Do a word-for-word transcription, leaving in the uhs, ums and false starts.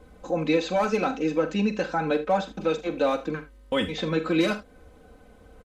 om deur Swaziland, Eswatini te gaan. My paspoort was nie op datum nie, so my kollega